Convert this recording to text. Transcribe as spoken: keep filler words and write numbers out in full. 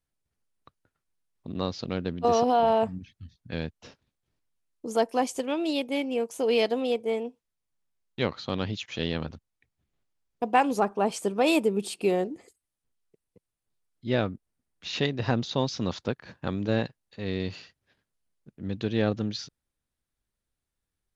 Ondan sonra öyle bir disiplin Oha. kurmuştum. Evet. Uzaklaştırma mı yedin yoksa uyarı mı yedin? Yok, sonra hiçbir şey yemedim. Ya ben uzaklaştırma yedim üç gün. Ya şeydi, hem son sınıftık hem de e, müdür yardımcısı